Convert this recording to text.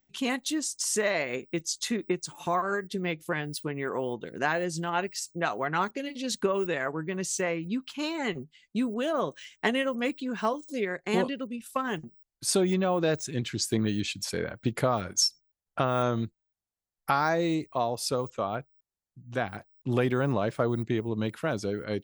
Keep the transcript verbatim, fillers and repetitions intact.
can't just say it's too, it's hard to make friends when you're older. That is not, no, we're not going to just go there. We're going to say you can, you will, and it'll make you healthier and well, it'll be fun. So, you know, that's interesting that you should say that, because um, I also thought that later in life, I wouldn't be able to make friends. I, I